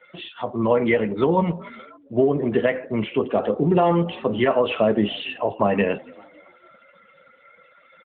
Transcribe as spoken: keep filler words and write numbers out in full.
Ich habe einen neunjährigen Sohn, wohne im direkten Stuttgarter Umland. Von hier aus schreibe ich auch meine